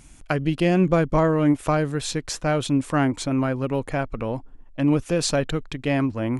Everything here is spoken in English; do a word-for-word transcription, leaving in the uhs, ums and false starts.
I began by borrowing five or six thousand francs on my little capital, and with this I took to gambling,